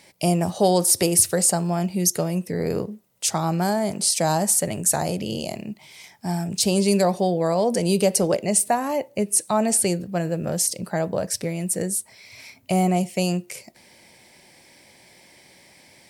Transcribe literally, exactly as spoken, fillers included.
and hold space for someone who's going through trauma and stress and anxiety and um, changing their whole world, and you get to witness that, it's honestly one of the most incredible experiences. And I think